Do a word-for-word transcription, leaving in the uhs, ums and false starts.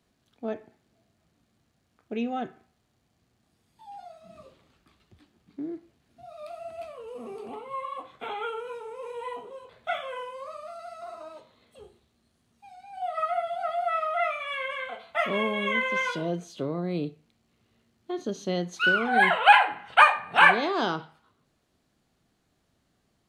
What? What do you want? Hmm? Oh, that's a sad story. That's a sad story. Yeah.